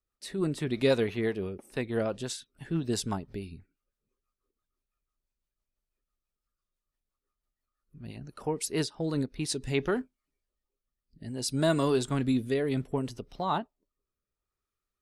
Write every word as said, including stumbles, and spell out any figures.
two and two together here to figure out just who this might be. Man, the corpse is holding a piece of paper, and this memo is going to be very important to the plot.